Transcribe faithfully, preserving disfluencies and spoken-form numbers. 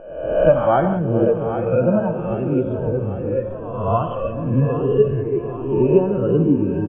தன் வாழ்நாள் பிரதமராக பதவியேற்ற பிறகு